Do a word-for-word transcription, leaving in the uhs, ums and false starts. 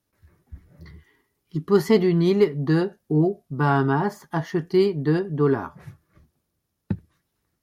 Il possède une île de aux Bahamas achetée de dollars.